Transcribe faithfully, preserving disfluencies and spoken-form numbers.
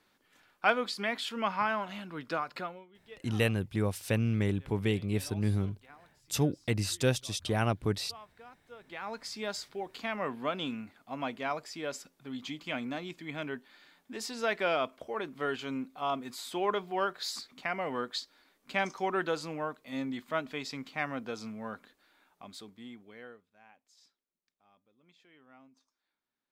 Hej folks, Max from Ohio on Android dot com. I landet bliver fanden malet på væggen efter nyheden. To af de største stjerner på et Galaxy S four camera running on my Galaxy S three G T I ninety-three hundred. This is like a ported version. Um, it sort of works, camera works. Camcorder doesn't work, and the front-facing camera doesn't work. Um, so be aware of that. Uh, but let me show you around.